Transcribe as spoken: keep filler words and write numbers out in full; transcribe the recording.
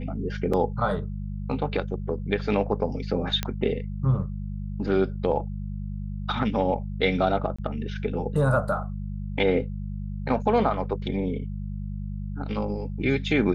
なんですけど、はい。その時はちょっと別のことも忙しくて、うん、ずーっと、あの、縁がなかったんですけど、縁なかった。えー、でもコロナの時に、あの、YouTube